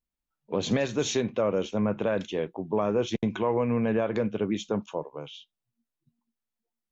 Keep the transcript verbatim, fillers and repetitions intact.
Les més de cent hores de metratge acoblades inclouen una llarga entrevista amb Forbes.